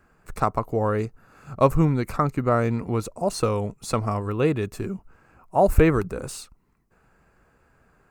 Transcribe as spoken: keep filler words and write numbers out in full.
Kapakwari, of whom the concubine was also somehow related to, all favored this.